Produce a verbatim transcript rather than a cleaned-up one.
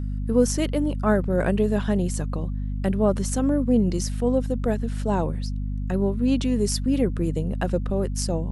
We will sit in the arbor under the honeysuckle, and while the summer wind is full of the breath of flowers, I will read you the sweeter breathing of a poet's soul.